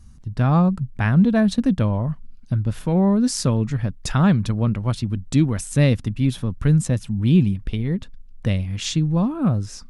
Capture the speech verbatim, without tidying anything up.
The dog bounded out of the door, and before the soldier had time to wonder what he would do or say if the beautiful princess really appeared, there she was.